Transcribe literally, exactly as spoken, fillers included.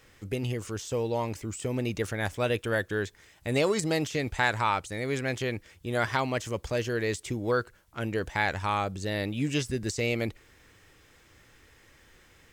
been here for so long through so many different athletic directors, and they always mention Pat Hobbs, and they always mention, you know, how much of a pleasure it is to work under Pat Hobbs, and you just did the same. And